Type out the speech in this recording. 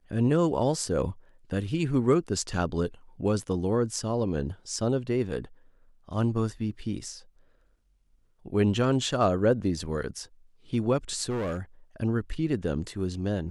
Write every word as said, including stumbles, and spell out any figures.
And know also that he who wrote this tablet was the Lord Solomon, son of David. On both be peace. When Janshah read these words, he wept sore and repeated them to his men